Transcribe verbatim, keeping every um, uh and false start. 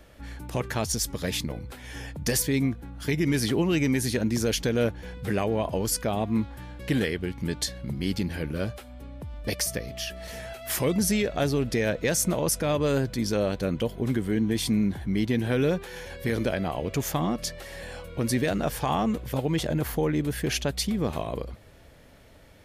Podcast ist Berechnung. Deswegen regelmäßig, unregelmäßig an dieser Stelle blaue Ausgaben, gelabelt mit Medienhölle Backstage. Folgen Sie also der ersten Ausgabe dieser dann doch ungewöhnlichen Medienhölle während einer Autofahrt und Sie werden erfahren, warum ich eine Vorliebe für Stative habe.